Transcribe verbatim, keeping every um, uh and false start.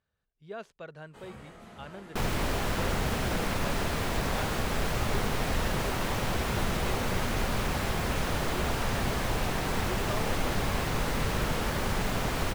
या स्पर्धांपैकी आनंद